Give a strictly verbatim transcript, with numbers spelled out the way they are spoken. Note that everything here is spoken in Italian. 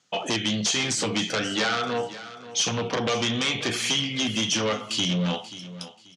e Vincenzo Vitagliano sono probabilmente figli di Gioacchino.